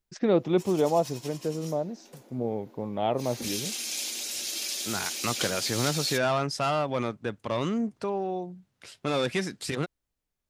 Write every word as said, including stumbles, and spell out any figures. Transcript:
Es que nosotros le podríamos hacer frente a esos manes, como con armas y eso. Nah, no creo. Si es una sociedad avanzada, bueno, de pronto. Bueno, es que si si es una